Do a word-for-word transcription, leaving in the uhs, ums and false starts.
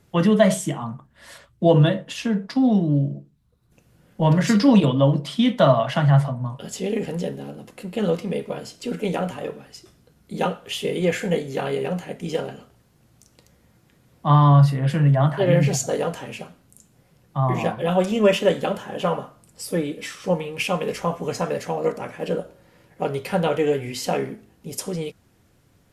我就在想，我们是住我们是住有楼梯的上下层吗？呃，其实这个很简单的，跟跟楼梯没关系，就是跟阳台有关系。阳血液顺着阳阳台滴下来了，啊，雪是阳台那个人是死在阳台上，然啊然后因为是在阳台上嘛，所以说明上面的窗户和下面的窗户都是打开着的。然后你看到这个雨下雨，你凑近